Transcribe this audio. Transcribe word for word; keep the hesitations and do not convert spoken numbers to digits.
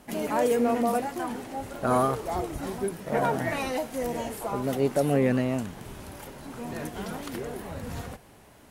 Ayaw mo ng balat. Oo. Pag nakita mo, yun na yan.